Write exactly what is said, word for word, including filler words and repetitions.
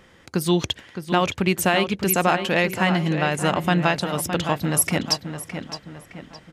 gesucht. Laut Polizei gibt es aber aktuell keine Hinweise auf ein weiteres betroffenes Kind.